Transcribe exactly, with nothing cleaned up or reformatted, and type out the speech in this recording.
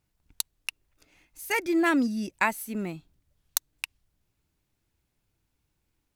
Se ɖi nam yi asime.